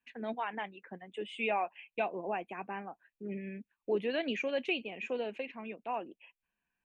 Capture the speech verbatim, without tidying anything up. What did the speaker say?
成的话，那你可能就需要要额外加班了。嗯，我觉得你说的这一点说的非常有道理。